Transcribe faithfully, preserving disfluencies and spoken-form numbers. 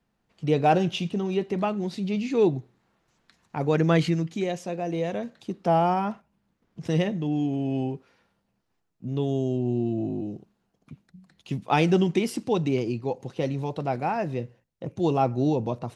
Queria garantir que não ia ter bagunça em dia de jogo. Agora imagino que essa galera que tá, né, no... no... que ainda não tem esse poder, igual, porque ali em Volta da Gávea é, pô, Lagoa, Botafogo,